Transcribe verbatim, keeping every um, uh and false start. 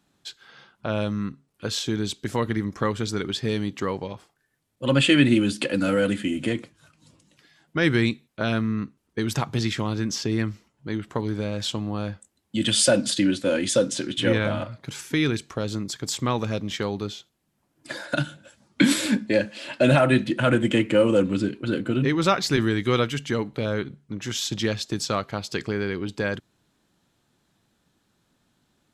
Um, as soon as before I could even process that it was him, he drove off. Well, I'm assuming he was getting there early for your gig. Maybe. Um, it was that busy, Sean. I didn't see him. He was probably there somewhere. You just sensed he was there. You sensed it was Joe Yeah, Hart. I could feel his presence. I could smell the head and shoulders. Yeah. And how did how did the gig go then? Was it was it a good one? It was actually really good. I've just joked out and just suggested sarcastically that it was dead.